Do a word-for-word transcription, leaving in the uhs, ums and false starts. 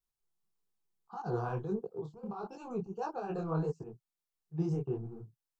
हाँ, गार्डन उसमें बात नहीं हुई थी क्या गार्डन वाले से? डीजे के लिए?